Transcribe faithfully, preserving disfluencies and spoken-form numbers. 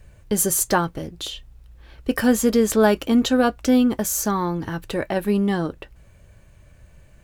is a stoppage, because it is like interrupting a song after every note.